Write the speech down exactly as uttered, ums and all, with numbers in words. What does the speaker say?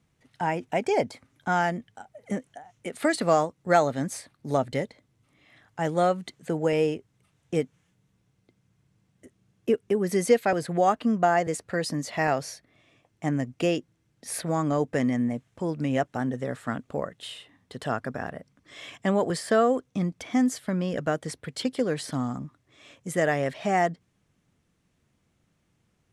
I, I did. On uh, first of all, relevance, loved it. I loved the way it, it, it was as if I was walking by this person's house and the gate swung open and they pulled me up onto their front porch to talk about it. And what was so intense for me about this particular song is that I have had